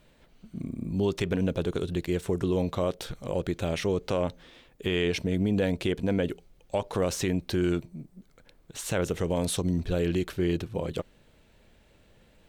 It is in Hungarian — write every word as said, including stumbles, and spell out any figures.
múlt évben ünnepeltük az ötödik évfordulónkat alapítás óta, és még mindenképp nem egy akkora szintű szervezetről van szó, mint például Liquid, vagy